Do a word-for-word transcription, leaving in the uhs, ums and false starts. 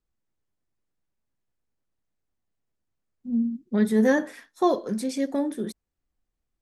嗯，我觉得后这些公主。